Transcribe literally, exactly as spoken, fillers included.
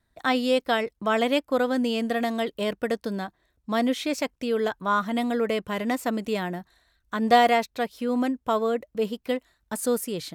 ഐയേക്കാൾ വളരെ കുറവ് നിയന്ത്രണങ്ങൾ ഏർപ്പെടുത്തുന്ന മനുഷ്യശക്തിയുള്ള വാഹനങ്ങളുടെ ഭരണസമിതിയാണ് അന്താരാഷ്ട്ര ഹ്യൂമൻ പവേർഡ് വെഹിക്കിൾ അസോസിയേഷൻ.